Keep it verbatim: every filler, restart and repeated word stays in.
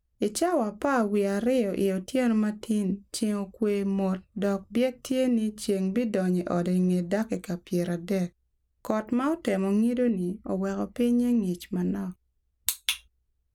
I cawa apar wiye aryo i otyeno matin ceng okwe mot dok dyek tye ni ceng bidonyo i ode i nge dakika pyera adek. Kot ma otemo ngido ni oweko pinye ngic manok.